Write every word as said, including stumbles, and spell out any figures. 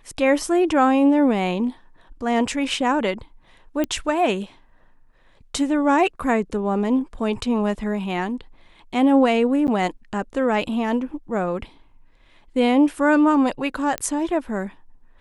Scarcely drawing the rein, Blantyre shouted, "Which way?" "To the right," cried the woman, pointing with her hand, and away we went up the right-hand road. Then for a moment we caught sight of her.